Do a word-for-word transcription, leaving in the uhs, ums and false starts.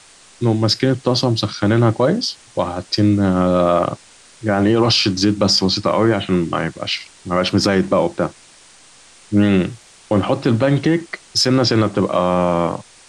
نقوم ماسكين الطاسة مسخنينها كويس وحاطين آه، يعني ايه رشة زيت بس بسيطة قوي عشان ما يبقاش ما يبقاش مزيت بقى وبتاع. مم. ونحط البان كيك سنة سنة، بتبقى